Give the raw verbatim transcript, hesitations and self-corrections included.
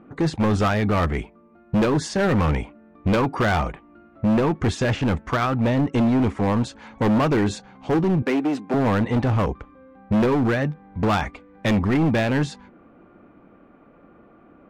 Marcus Mosiah Garvey. No ceremony, no crowd, no procession of proud men in uniforms or mothers holding babies born into hope. No red, black, and green banners